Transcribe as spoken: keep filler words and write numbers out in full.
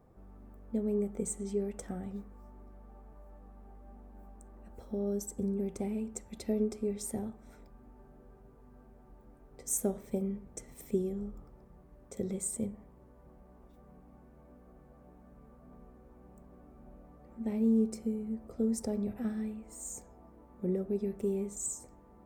knowing that this is your time. A pause in your day to return to yourself, to soften, to feel, to listen. Inviting you to close down your eyes or lower your gaze